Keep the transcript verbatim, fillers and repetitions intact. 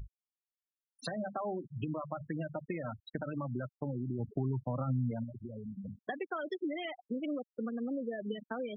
Saya nggak tahu jumlah pastinya, tapi ya sekitar lima belas sampai dua puluh orang yang dia ini. Tapi kalau itu sebenarnya mungkin buat teman-teman juga biar tahu ya,